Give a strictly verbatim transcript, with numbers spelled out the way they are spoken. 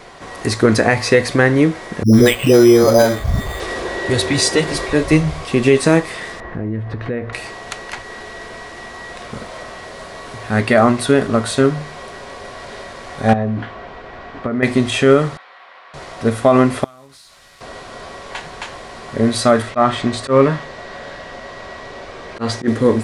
is go into X C X menu. Make sure your um, U S B stick is plugged in to your J TAG. Uh, you have to click uh, get onto it like so, and by making sure the following files are inside Flash Installer. That's the important